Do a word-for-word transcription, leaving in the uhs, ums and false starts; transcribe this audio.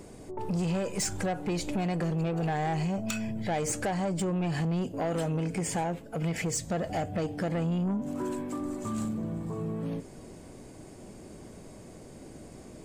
यह scrub paste मैंने घर में बनाया है, राइस का है, जो मैं हनी और रा मिल्क के साथ अपने फेस पर अप्लाई कर रही हूँ।